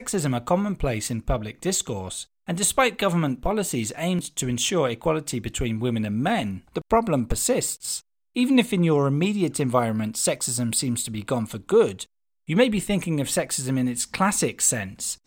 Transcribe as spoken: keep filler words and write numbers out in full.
Sexism are commonplace in public discourse, and despite government policies aimed to ensure equality between women and men, the problem persists. Even if in your immediate environment sexism seems to be gone for good, you may be thinking of sexism in its classic sense,